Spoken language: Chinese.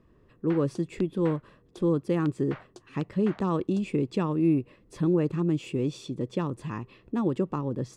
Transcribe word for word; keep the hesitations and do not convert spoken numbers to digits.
如果是去做做这样子，还可以到医学教育成为他们学习的教材，那我就把我的